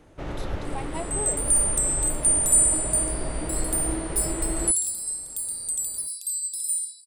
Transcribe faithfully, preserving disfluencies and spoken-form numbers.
To find my words.